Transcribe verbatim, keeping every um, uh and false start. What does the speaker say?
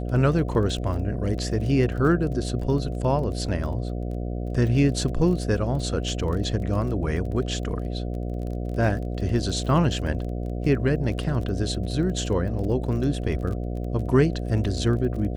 Another correspondent writes that he had heard of the supposed fall of snails, that he had supposed that all such stories had gone the way of witch stories, that, to his astonishment, he had read an account of this absurd story in a local newspaper of great and deserved repute.